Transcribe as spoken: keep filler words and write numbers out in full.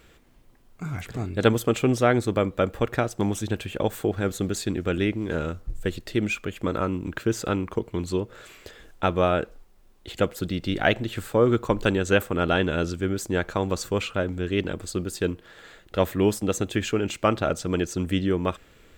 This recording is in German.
Ah, spannend. Ja, da muss man schon sagen, so beim, beim Podcast, man muss sich natürlich auch vorher so ein bisschen überlegen, äh, welche Themen spricht man an, ein Quiz angucken und so. Aber ich glaube, so die, die eigentliche Folge kommt dann ja sehr von alleine. Also wir müssen ja kaum was vorschreiben, wir reden einfach so ein bisschen drauf los und das ist natürlich schon entspannter, als wenn man jetzt so ein Video macht,